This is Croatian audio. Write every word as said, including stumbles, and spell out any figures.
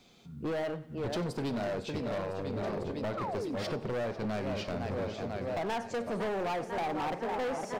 Jer, jer... Na čemu ste vi najveći? Što prodajete najviše? Pa nas često zovu lifestyle marketplace,